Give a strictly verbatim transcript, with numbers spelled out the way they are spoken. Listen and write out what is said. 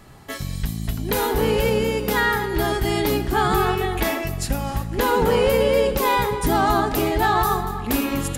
No, we got nothing in common. No, we can't talk at all.